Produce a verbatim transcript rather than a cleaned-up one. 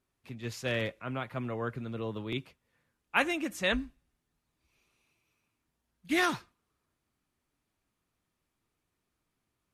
can just say, I'm not coming to work in the middle of the week. I think it's him. Yeah.